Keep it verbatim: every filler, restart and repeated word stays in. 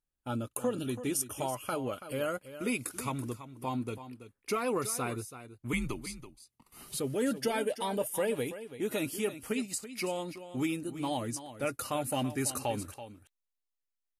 And currently this car have an air leak coming from the driver's side windows. So when you drive on the freeway, you can hear pretty strong wind noise that comes from this corner.